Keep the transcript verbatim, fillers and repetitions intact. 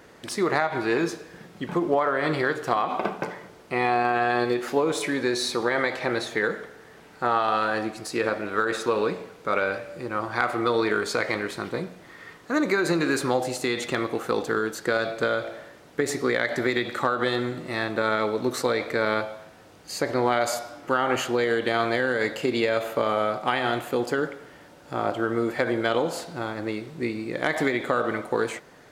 You see what happens is you put water in here at the top and it flows through this ceramic hemisphere. Uh, as you can see, it happens very slowly, about a you know half a milliliter a second or something. And then it goes into this multi-stage chemical filter. It's got uh, basically activated carbon and uh, what looks like uh, second to last brownish layer down there, a K D F uh, ion filter uh, to remove heavy metals. Uh, and the, the activated carbon, of course,